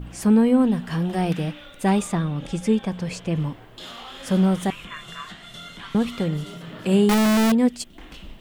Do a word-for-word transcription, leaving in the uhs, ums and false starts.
そのような考えで財産を築いたとしても、その財産がその人に永遠の命